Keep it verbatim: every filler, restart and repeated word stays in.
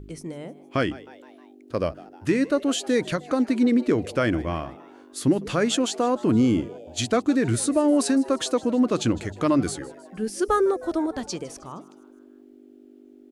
ですね。はい。ただデータとして客観的に見ておきたいのが、その対処した後に自宅で留守番を選択した子どもたちの結果なんですよ。留守番の子どもたちですか？